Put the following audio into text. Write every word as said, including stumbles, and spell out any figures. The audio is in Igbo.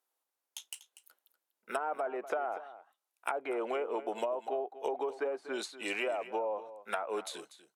N'abalị taa, a ga-enwe okpomọkụ ogo Celsius iri abụọ na otu.